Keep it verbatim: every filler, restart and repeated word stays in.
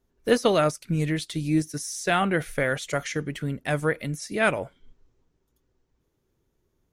This allows commuters to use the sounder fare structure between Everett and Seattle.